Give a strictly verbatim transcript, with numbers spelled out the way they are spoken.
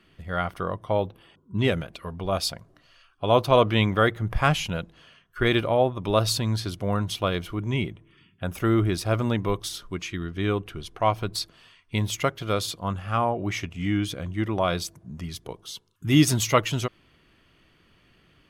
hereafter are called ni'mat, or blessing. Allah Ta'ala, being very compassionate, created all the blessings His born slaves would need, and through His heavenly books, which He revealed to His prophets, He instructed us on how we should use and utilize these books. These instructions are